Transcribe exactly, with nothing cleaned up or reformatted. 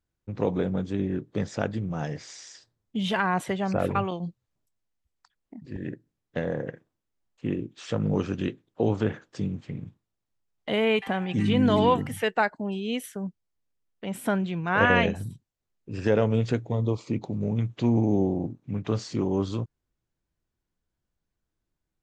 um problema de pensar demais, Já, você já me sabe? falou. De, é, que chamam hoje de overthinking. Eita, amigo, de novo E que você tá com isso, pensando demais. é, geralmente é quando eu fico muito, muito ansioso